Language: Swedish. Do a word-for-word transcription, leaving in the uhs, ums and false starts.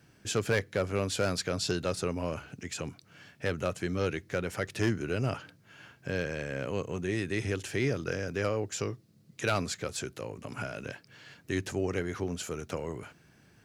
så fräcka från svenskans sida så de har liksom hävdat att vi mörkade fakturorna. Eh, och och det, det är helt fel. Det, det har också granskats av de här. Det är ju två revisionsföretag